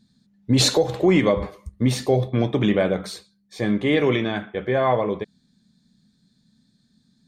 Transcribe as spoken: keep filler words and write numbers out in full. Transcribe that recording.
Mis koht kuivab, mis koht muutub libedaks? See on keeruline ja peavalu te-